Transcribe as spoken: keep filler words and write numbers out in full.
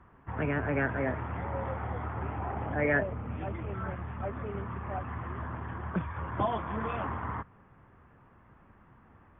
I got, I got, I got. I got. I came in, I came into practice. Oh, you're in.